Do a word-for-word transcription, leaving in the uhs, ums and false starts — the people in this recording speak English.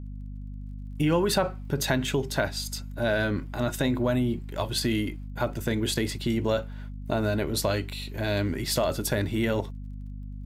he always had potential, Test. Um, and I think when he obviously had the thing with Stacy Keibler, and then it was like um, he started to turn heel,